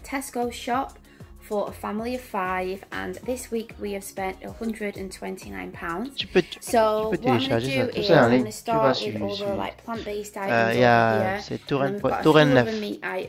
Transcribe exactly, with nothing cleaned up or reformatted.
Tesco shop for a family of five, and this week we have spent one hundred and twenty-nine pounds. So what I'm going to do is I'm going to start with all the like plant-based items over here. And then we've got a few other meat items.